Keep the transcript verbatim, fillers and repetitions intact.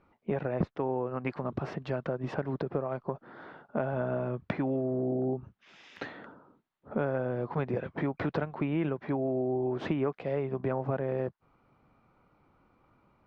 il resto non dico una passeggiata di salute, però ecco, eh, più, eh, come dire, più, più tranquillo, più sì, ok, dobbiamo fare